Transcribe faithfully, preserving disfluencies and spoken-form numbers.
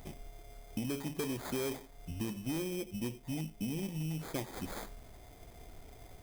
Il occupait le siège de Digne depuis mille huit cent six.